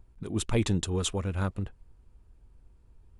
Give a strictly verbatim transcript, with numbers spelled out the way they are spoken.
It was patent to us what had happened.